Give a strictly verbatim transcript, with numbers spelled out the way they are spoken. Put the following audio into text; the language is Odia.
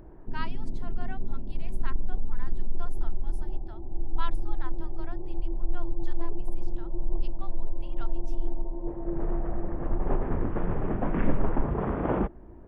କାୟୋତ୍ସର୍ଗର ଭଙ୍ଗୀରେ ସାତ ଫଣାଯୁକ୍ତ ସର୍ପ ସହିତ ପାର୍ଶ୍ୱନାଥଙ୍କର ତିନି ଫୁଟ ଉଚ୍ଚତା ବିଶିଷ୍ଟ ଏକ ମୂର୍ତ୍ତି ରହିଛି।